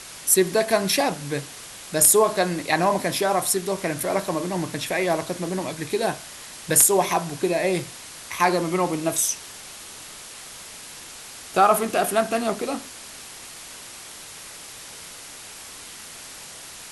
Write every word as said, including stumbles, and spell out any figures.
سيف ده كان شاب، بس هو كان يعني هو ما كانش يعرف سيف ده، وكان في علاقه ما بينهم، ما كانش في اي علاقات ما بينهم قبل كده، بس هو حبه كده ايه حاجه ما بينه وبين نفسه. تعرف انت افلام تانية وكده؟